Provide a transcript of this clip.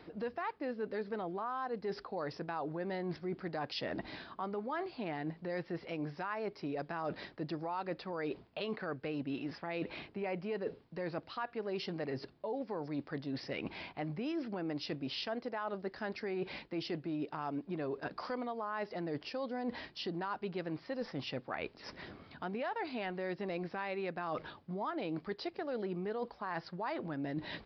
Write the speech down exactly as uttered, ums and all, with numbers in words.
The fact is that there's been a lot of discourse about women's reproduction. On the one hand, there's this anxiety about the derogatory anchor babies, right? The idea that there's a population that is over-reproducing, and these women should be shunted out of the country. They should be, um, you know, uh, criminalized, and their children should not be given citizenship rights. On the other hand, there's an anxiety about wanting, particularly middle-class white women,